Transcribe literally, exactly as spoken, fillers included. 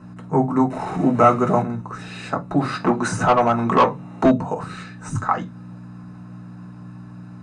Ugluk, ubagrong, shapuштуг, saroman, grob, bubhosh, sky.